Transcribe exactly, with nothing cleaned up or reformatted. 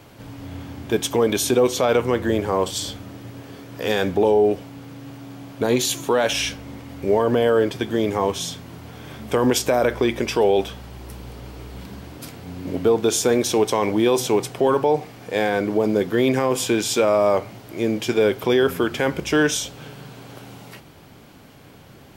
that's going to sit outside of my greenhouse and blow nice, fresh, warm air into the greenhouse, thermostatically controlled. We'll build this thing so it's on wheels, so it's portable, and when the greenhouse is uh, into the clear for temperatures,